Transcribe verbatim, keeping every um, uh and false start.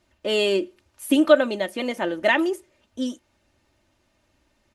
eh, cinco nominaciones a los Grammys y